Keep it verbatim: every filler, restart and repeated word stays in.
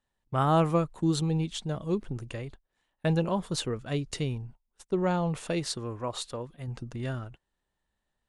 Marfa Kuzminichna opened the gate, and an officer of eighteen, with the round face of a Rostov, entered the yard.